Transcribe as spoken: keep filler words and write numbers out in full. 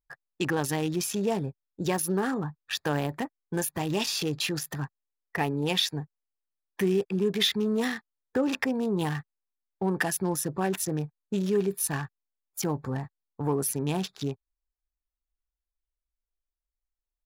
И глаза ее сияли. Я знала, что это настоящее чувство. Конечно. Ты любишь меня, только меня. Он коснулся пальцами ее лица. Теплое, волосы мягкие.